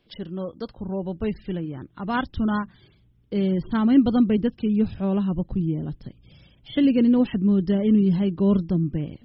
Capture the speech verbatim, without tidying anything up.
jirno dadku roobabay filayaan abaartuna saameyn badan bay dadka iyo xoolahaba ku yeelatay xilliganina waxaad moodaa inuu yahay goor dambe